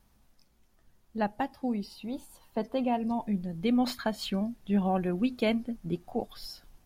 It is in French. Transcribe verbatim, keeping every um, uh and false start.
La patrouille suisse fait également une démonstration durant le week-end des courses.